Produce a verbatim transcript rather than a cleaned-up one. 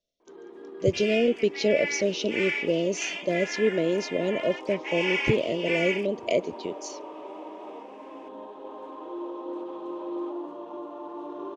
The general picture of social influence thus remains one of conformity and alignment attitudes.